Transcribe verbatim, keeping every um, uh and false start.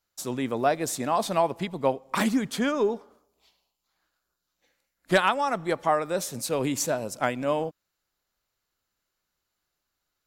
to leave a legacy. And all of a sudden, all the people go, I do too. Okay, I want to be a part of this. And so he says, I know